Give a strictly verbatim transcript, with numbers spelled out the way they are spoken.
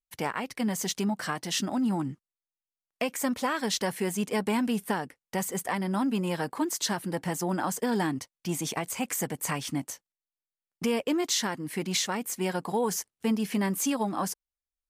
der Eidgenössisch-Demokratischen Union. Exemplarisch dafür sieht er Bambi Thug, das ist eine non-binäre kunstschaffende Person aus Irland, die sich als Hexe bezeichnet. Der Imageschaden für die Schweiz wäre groß, wenn die Finanzierung aus